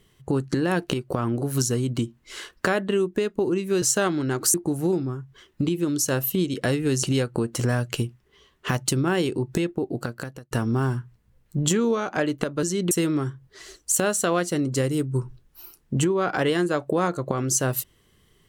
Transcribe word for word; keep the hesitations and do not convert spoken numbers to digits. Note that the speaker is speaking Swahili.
koti lake kwa nguvu zaidi. Kadri upepo ulivyosamu na kuvuma, ndivyo msafiri alivyozikilia koti lake. Hatimaye upepo ukakata tamaa. Jua alitabazidi sema, sasa wacha nijaribu. Jua alianza kuwaka kwa msafiri.